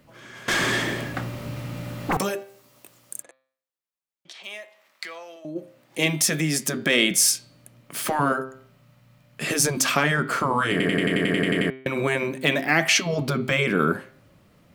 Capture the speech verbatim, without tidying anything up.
But you can't go into these debates for his entire career, and when an actual debater